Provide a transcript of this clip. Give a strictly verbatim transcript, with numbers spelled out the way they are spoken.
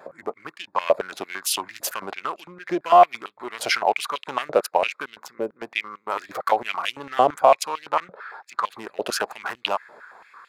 über mittelbar, wenn du so willst, so Leads vermitteln. Ne? Unmittelbar, wie, du hast ja schon Autoscout genannt als Beispiel, mit, mit, mit dem, also die verkaufen ja im eigenen Namen Fahrzeuge dann, sie kaufen die Autos ja vom Händler